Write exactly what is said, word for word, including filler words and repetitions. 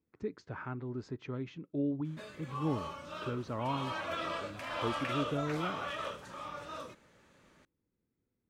tactics to handle the situation, or we ignore it, close our eyes and hope it will go away.